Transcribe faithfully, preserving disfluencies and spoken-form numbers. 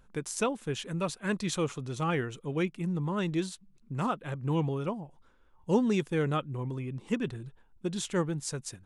that selfish and thus antisocial desires awake in the mind is not abnormal at all. Only if they are not normally inhibited, the disturbance sets in.